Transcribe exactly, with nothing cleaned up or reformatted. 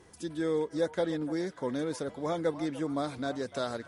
studio ya karindwi Colonel Sara ku buhanga bw'ibyuma Nadia Tahari.